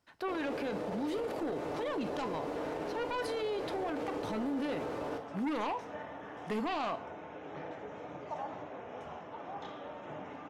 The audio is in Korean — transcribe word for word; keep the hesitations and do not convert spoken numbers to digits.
또 이렇게 무심코 그냥 있다가 설거지통을 딱 봤는데 뭐야? 내가